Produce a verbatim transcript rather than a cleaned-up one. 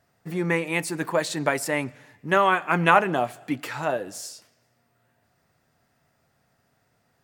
of you may answer the question by saying, no, I'm not enough because.